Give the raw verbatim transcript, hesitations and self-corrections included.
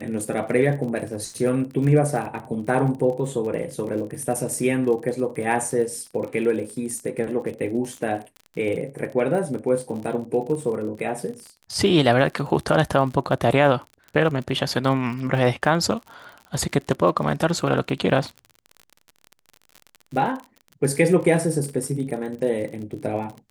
en nuestra previa conversación, tú me ibas a, a contar un poco sobre, sobre lo que estás haciendo, qué es lo que haces, por qué lo elegiste, qué es lo que te gusta. Eh, ¿te recuerdas? ¿Me puedes contar un poco sobre lo que haces? Sí, la verdad que justo ahora estaba un poco atareado, pero me pillas en un breve descanso, así que te puedo comentar sobre lo que quieras. ¿Va? Pues, ¿qué es lo que haces específicamente en tu trabajo?